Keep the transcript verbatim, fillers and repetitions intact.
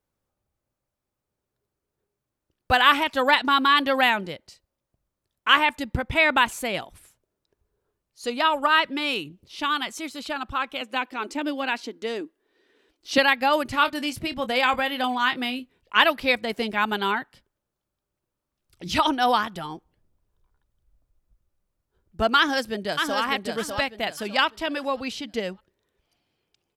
But I have to wrap my mind around it. I have to prepare myself. So y'all write me, Shauna at seriously shauna podcast dot com. Tell me what I should do. Should I go and talk to these people? They already don't like me. I don't care if they think I'm a narc. Y'all know I don't. But my husband does, my so husband I have does. to respect so that. So y'all tell me what we should do.